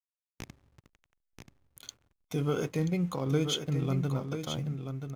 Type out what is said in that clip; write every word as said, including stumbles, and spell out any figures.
They were attending college in London at the time.